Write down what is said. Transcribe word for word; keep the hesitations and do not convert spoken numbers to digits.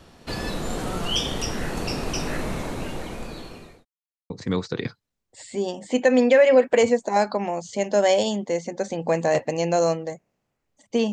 Sí me gustaría. Sí, sí, también yo averigué el precio, estaba como ciento veinte, ciento cincuenta, dependiendo dónde. Sí.